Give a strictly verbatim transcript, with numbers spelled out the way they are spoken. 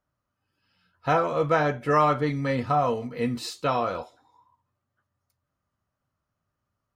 How about driving me home in style?